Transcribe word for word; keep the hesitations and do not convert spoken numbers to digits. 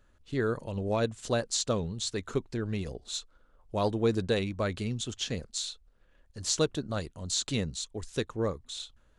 Here, on wide flat stones, they cooked their meals, whiled away the day by games of chance, and slept at night on skins or thick rugs.